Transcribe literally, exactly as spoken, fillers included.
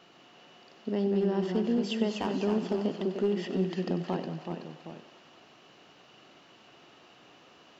When you are feeling stressed out, don't forget to breathe into the void.